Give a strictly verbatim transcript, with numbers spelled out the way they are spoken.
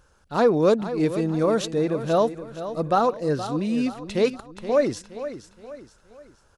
I would, if in your state of health, about as lieve take poison.